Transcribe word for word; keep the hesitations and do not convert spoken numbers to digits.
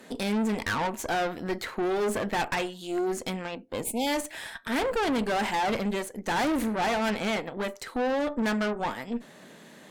ins and outs of the tools that I use in my business, I'm going to go ahead and just dive right on in with tool number one.